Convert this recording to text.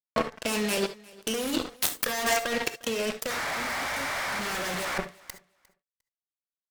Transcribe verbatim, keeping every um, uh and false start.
en el Lee Strasberg Theater en Nueva York.